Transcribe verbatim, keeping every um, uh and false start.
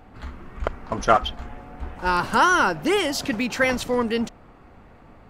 I'm trapped. Aha! This could be transformed into...